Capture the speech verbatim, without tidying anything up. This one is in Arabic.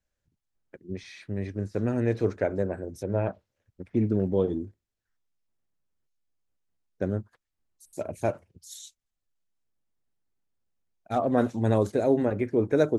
مش مش بنسميها نتورك عندنا، احنا بنسميها فيلد موبايل. تمام. ف... ف... اه ما ما انا قلت اول ما جيت قلت لك